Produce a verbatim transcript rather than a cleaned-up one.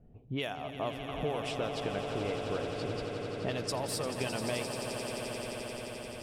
Yeah, of course that's going to create braces. And it's also going to make